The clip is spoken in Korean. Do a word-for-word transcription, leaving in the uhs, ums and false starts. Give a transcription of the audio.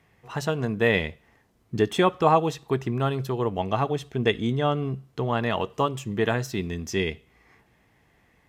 하셨는데 이제 취업도 하고 싶고 딥러닝 쪽으로 뭔가 하고 싶은데 이 년 동안에 어떤 준비를 할 수 있는지